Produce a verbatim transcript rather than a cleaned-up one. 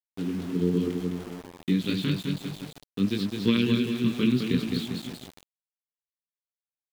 a lo mejor tienes razón. Entonces, ¿cuál, ¿cuál nos crees que es?